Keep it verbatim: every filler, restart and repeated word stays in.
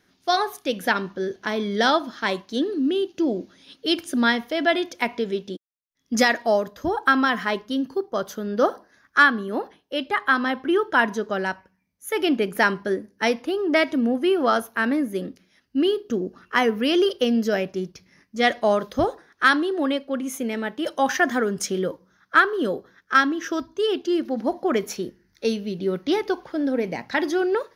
First example, I love hiking, me too. It's my favorite activity. যার অর্থ আমার hiking খুব পছন্দ, আমিও, এটা আমার প্রিয় কার্যকলাপ। Second example, I think that movie was amazing. Me too. I really enjoyed it. যার অর্থ আমি মনে করি সিনেমাটি অসাধারণ ছিল, আমিও, আমি সত্যি এটি উপভোগ করেছি। এই ভিডিওটি এতক্ষণ ধরে দেখার জন্য